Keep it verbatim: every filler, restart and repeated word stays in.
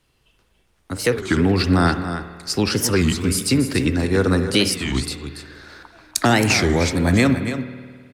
Все-таки нужно слушать свои инстинкты и, наверное, действовать. А еще важный момент.